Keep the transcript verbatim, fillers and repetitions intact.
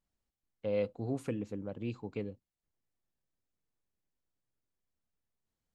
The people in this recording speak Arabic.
آه، كهوف اللي في المريخ وكده.